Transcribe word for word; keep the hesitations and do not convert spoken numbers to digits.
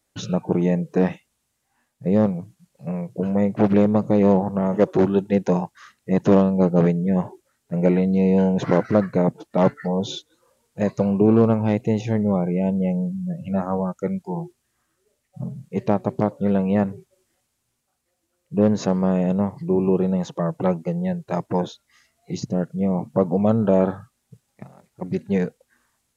na kuryente. Ayun, hmm, kung may problema kayo na katulad nito, ito lang ang gagawin niyo. Tanggalin niyo yung spark plug cap, tapos etong dulo ng high tension wire, yan yung hinahawakan ko. Itatapat niyo lang yan doon sa may ano, dulo rin ng spark plug, ganyan. Tapos i-start niyo. Pag umandar, kabit niyo